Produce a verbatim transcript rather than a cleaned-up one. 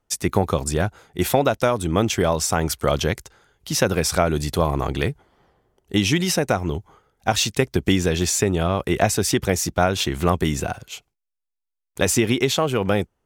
cité Concordia et fondateur du Montreal Science Project, qui s'adressera à l'auditoire en anglais, et Julie Saint-Arnaud, architecte paysagiste senior et associée principale chez Vlan Paysages. La série Échanges urbains